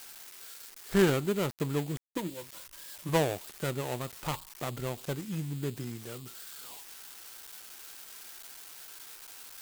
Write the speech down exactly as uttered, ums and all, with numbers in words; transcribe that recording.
Hönorna som låg och sov vaknade av att pappa brakade in med bilen.